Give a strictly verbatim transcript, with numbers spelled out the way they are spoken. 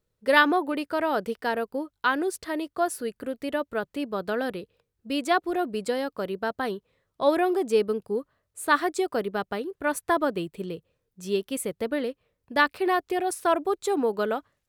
ଗ୍ରାମଗୁଡ଼ିକର ଅଧିକାରକୁ ଆନୁଷ୍ଠାନିକ ସ୍ୱୀକୃତିର ପ୍ରତିବଦଳରେ ବିଜାପୁର ବିଜୟ କରିବା ପାଇଁ ଔରଙ୍ଗଜେବ୍‌ଙ୍କୁ ସାହାଯ୍ୟ କରିବା ପାଇଁ ପ୍ରସ୍ତାବ ଦେଇଥିଲେ, ଯିଏକି ସେତେବେଳେ ଦାକ୍ଷିଣାତ୍ୟର ସର୍ବୋଚ୍ଚ ମୋଗଲ